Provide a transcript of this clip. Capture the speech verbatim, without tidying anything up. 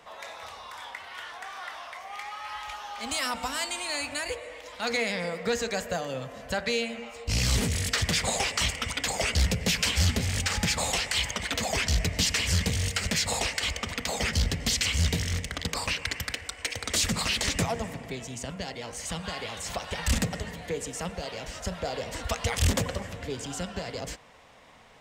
Ini apaan ini narik-narik? Oke, okay, gue suka style lo. Tapi I don't feel crazy, somebody else, somebody else, fuck that. I don't feel crazy, somebody else, somebody else, fuck that. I don't feel crazy, somebody else.